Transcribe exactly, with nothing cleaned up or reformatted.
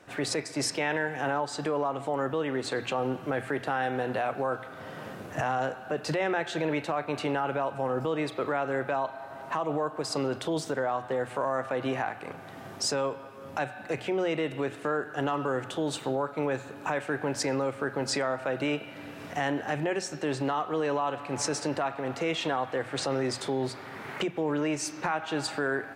three sixty scanner, and I also do a lot of vulnerability research on my free time and at work. Uh, but today I'm actually going to be talking to you not about vulnerabilities, but rather about how to work with some of the tools that are out there for R F I D hacking. So I've accumulated with Vert a number of tools for working with high frequency and low frequency R F I D, and I've noticed that there's not really a lot of consistent documentation out there for some of these tools. People release patches for